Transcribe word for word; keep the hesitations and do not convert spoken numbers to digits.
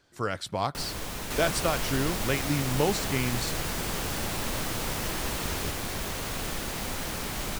for Xbox. That's not true. Lately, most games